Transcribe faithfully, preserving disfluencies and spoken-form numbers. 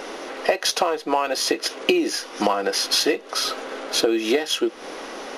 X times minus six is minus six, so yes, we've